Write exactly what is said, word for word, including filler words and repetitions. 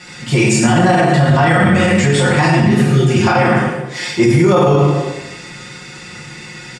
Indicates nine out of ten hiring managers are having difficulty hiring. If you have a